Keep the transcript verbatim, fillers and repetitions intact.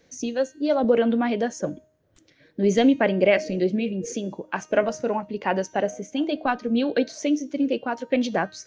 e elaborando uma redação. No exame para ingresso, em dois mil e vinte e cinco, as provas foram aplicadas para sessenta e quatro mil oitocentos e trinta e quatro candidatos,